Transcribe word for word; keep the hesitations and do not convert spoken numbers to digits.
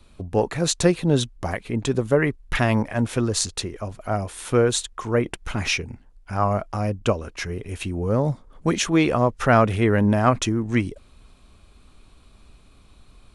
The book has taken us back into the very pang and felicity of our first great passion, our idolatry, if you will, which we are proud here and now to re